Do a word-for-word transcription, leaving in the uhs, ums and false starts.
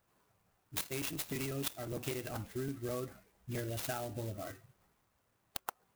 The station studios are located on Frood Road near LaSalle Boulevard.